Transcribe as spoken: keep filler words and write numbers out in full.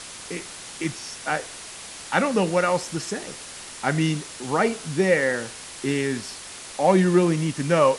it, it's I, I don't know what else to say. I mean, right there is all you really need to know.